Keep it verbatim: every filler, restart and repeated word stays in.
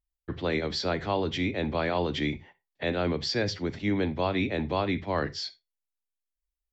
interplay of psychology and biology, and I'm obsessed with human body and body parts.